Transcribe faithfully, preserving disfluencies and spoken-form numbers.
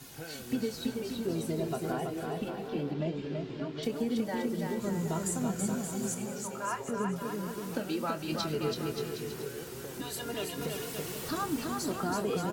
Bir de sürekli gözlere bakar, kendime, yok şekerim derdim, buranın baksana sen sokar. Tabii vazgeçilir. Gözümün önünde. Tam tam sokağa ve eve